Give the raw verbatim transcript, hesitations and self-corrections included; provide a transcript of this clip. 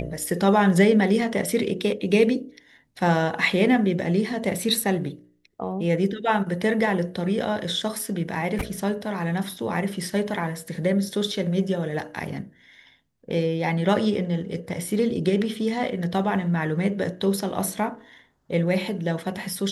بس طبعا زي ما ليها تأثير إيجا- إيجابي، فأحيانا بيبقى ليها تأثير سلبي. اه. هي دي طبعا بترجع للطريقة الشخص بيبقى عارف يسيطر على نفسه وعارف يسيطر على استخدام السوشيال ميديا ولا لأ يعني. إيه يعني رأيي إن التأثير الإيجابي فيها إن طبعا المعلومات بقت توصل أسرع. الواحد لو فتح السوشيال